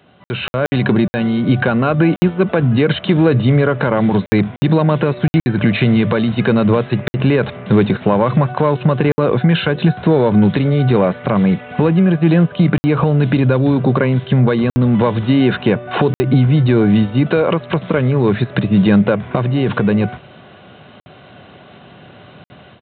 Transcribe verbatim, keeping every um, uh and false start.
США, Великобритании и Канады из-за поддержки Владимира Кара-Мурзы. Дипломаты осудили заключение политика на двадцать пять лет. В этих словах Москва усмотрела вмешательство во внутренние дела страны. Владимир Зеленский приехал на передовую к украинским военным в Авдеевке. Фото и видео визита распространил офис президента. Авдеевка, Донецк.